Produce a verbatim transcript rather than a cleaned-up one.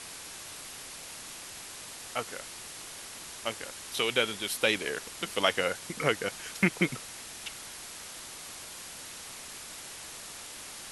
Okay. Okay. So it doesn't just stay there for like a okay.